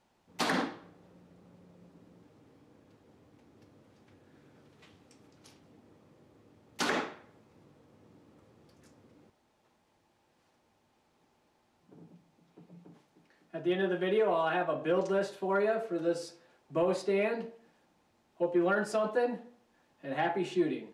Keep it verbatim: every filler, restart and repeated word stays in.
At the end of the video, I'll have a build list for you for this bow stand. Hope you learned something, and happy shooting.